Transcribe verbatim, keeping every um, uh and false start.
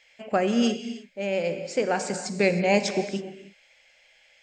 aí, é, sei lá, se é cibernético, que